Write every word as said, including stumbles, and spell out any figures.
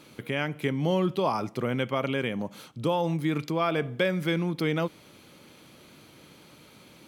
perché anche molto altro e ne parleremo. Do un virtuale benvenuto in auto